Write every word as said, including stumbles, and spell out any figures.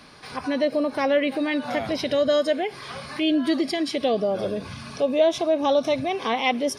আপনাদের কোনো colour recommend থাকলে সেটাও দেওয়া যাবে, প্রিন্ট যদি চান সেটাও দেওয়া যাবে। তো ভিউয়ার সবাই ভালো থাকবেন। আর অ্যাড্রেস